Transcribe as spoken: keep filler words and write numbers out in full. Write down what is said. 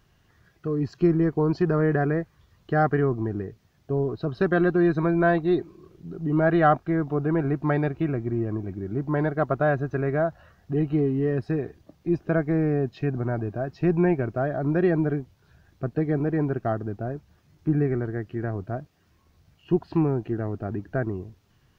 तो इसके लिए कौन सी दवाई डालें, क्या प्रयोग मिले। तो सबसे पहले तो ये समझना है कि बीमारी आपके पौधे में लिप माइनर की लग रही है या नहीं लग रही है। लिप माइनर का पता ऐसे चलेगा, देखिए ये ऐसे इस तरह के छेद बना देता है, छेद नहीं करता है, अंदर ही अंदर पत्ते के अंदर ही अंदर काट देता है। पीले कलर का कीड़ा होता है, सूक्ष्म कीड़ा होता है, दिखता नहीं है।